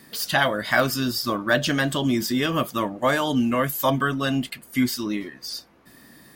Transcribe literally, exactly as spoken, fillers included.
This tower houses the Regimental Museum of the Royal Northumberland Fusiliers.